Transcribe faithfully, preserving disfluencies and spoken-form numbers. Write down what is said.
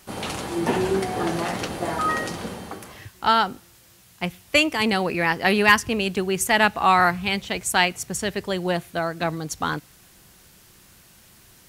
Um, I think I know what you're asking. Are you asking me, do we set up our Handshake site specifically with our government sponsor?